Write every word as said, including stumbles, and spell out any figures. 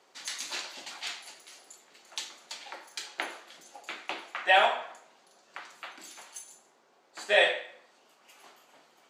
Down. Stay.